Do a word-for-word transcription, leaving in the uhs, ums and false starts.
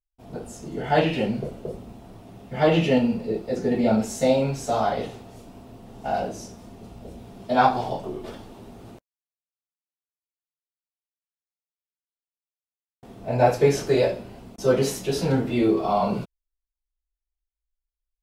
let's see, your hydrogen, your hydrogen is going to be on the same side as an alcohol group. And that's basically it. So just, just in review, um,